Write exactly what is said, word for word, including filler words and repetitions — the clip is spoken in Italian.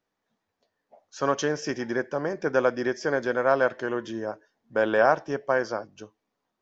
Sono censiti direttamente dalla Direzione Generale Archeologia, Belle Arti e Paesaggio.